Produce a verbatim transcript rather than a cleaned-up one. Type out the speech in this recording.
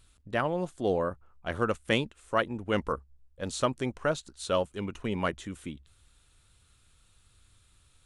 Down on the floor, I heard a faint, frightened whimper, and something pressed itself in between my two feet.